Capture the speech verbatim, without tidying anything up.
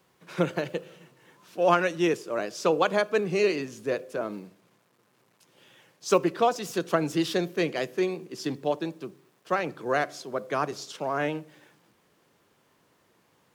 Right? four hundred years, all right. So what happened here is that, um, so because it's a transition thing, I think it's important to try and grasp what God is trying